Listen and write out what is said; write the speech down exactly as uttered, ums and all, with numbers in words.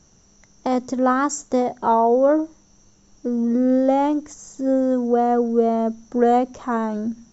At last the hour lengths were breaking.